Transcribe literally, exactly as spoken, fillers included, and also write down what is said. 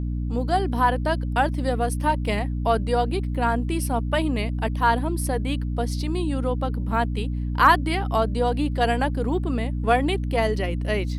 मुगल भारतक अर्थव्यवस्थाकेँ औद्योगिक क्रान्तिसँ पहिने अठारहम सदीक पश्चिमी यूरोपक भाँति आद्य औद्योगीकरणक रूपमे वर्णित कयल जाइत अछि।